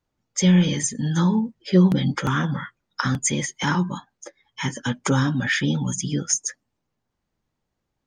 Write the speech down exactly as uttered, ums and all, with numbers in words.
There is no human drummer on this album, as a drum machine was used.